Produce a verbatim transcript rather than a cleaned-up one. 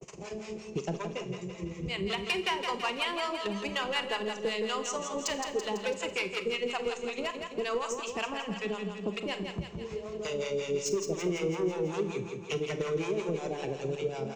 Bien, la gente acompañada los vino a ver también ustedes, ¿no? Son muchas las, las veces que, que tienen esa posibilidad, pero vos y Germán estuvieron compitiendo. Eh, sí, se ven en, en, en categoría y bueno, ahora la categoría